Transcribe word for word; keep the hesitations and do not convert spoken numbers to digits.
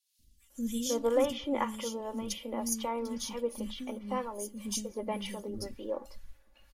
Revelation after revelation of Jairus' heritage and family is eventually revealed.